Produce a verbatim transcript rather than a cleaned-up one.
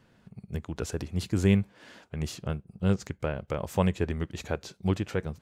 Ne, gut, das hätte ich nicht gesehen. Wenn ich, ne, es gibt bei, bei Auphonic ja die Möglichkeit, Multitrack